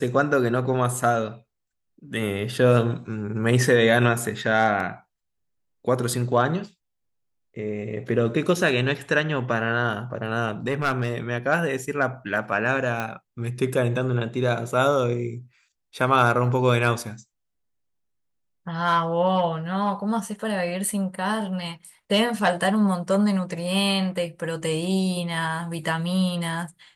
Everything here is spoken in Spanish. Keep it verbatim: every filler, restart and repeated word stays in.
Te cuento que no como asado. Eh, yo mm, me hice vegano hace ya cuatro o cinco años, eh, pero qué cosa que no extraño para nada, para nada. Es más, me, me acabas de decir la, la palabra, me estoy calentando una tira de asado y ya me agarró un poco de náuseas. Ah, wow, no, ¿cómo haces para vivir sin carne? Te deben faltar un montón de nutrientes, proteínas, vitaminas.